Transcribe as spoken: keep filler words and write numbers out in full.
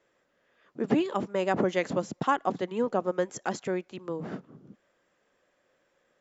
reviewing of mega projects was part of the new government's austerity move